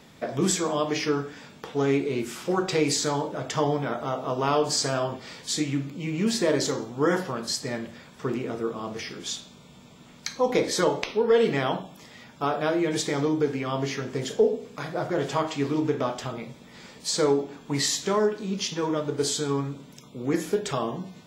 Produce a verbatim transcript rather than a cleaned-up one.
That looser embouchure, play a forte so, a tone, a, a loud sound, so you, you use that as a reference then for the other embouchures. Okay, so we're ready now. Uh, now that you understand a little bit of the embouchure and things, oh, I've got to talk to you a little bit about tonguing. So we start each note on the bassoon with the tongue.